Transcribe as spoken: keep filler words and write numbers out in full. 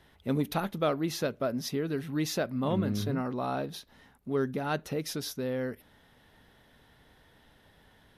And we've talked about reset buttons here. There's reset moments mm-hmm. in our lives where God takes us there.